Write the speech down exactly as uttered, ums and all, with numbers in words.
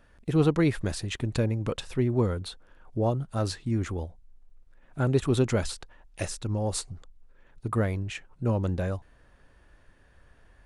It was a brief message containing but three words, one as usual, and it was addressed Esther Mawson, The Grange, Normandale.